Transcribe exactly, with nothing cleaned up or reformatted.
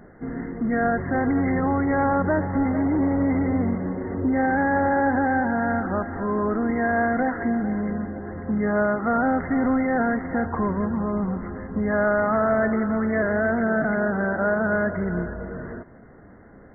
يا سميع يا بصير يا غفور يا رحيم يا غافر يا شكور يا عالم يا عادل